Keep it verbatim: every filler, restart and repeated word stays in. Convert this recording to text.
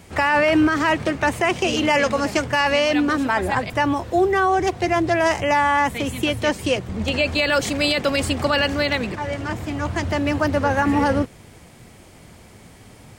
Cada vez más alto el pasaje y la locomoción cada vez más mala. Estamos una hora esperando la, la seiscientos siete. Llegué aquí a las ocho y media, tomé cinco para las nueve de la micro. Además se enojan también cuando pagamos adultos.